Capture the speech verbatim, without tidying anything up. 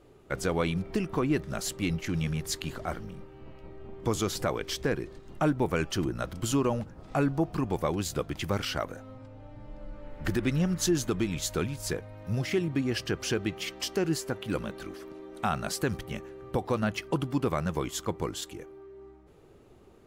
Przeszkadzała im tylko jedna z pięciu niemieckich armii. Pozostałe cztery albo walczyły nad Bzurą, albo próbowały zdobyć Warszawę. Gdyby Niemcy zdobyli stolicę, musieliby jeszcze przebyć czterysta kilometrów, a następnie pokonać odbudowane wojsko polskie.